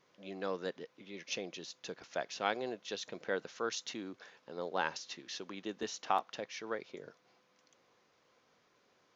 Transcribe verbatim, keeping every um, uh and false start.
you know that your changes took effect. So I'm going to just compare the first two and the last two. So we did this top texture right here.